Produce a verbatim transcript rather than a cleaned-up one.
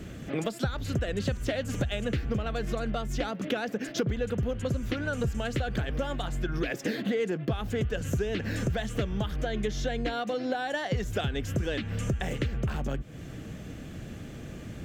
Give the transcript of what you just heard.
Was labst du denn? Ich hab Celsius beendet. Normalerweise sollen Bass ja begeistern. Stabiler kaputt, muss im Füllen, das Meister kein Plan, was der Rest. Jede Bar fehlt der Sinn. Western macht ein Geschenk, aber leider ist da nichts drin. Ey, aber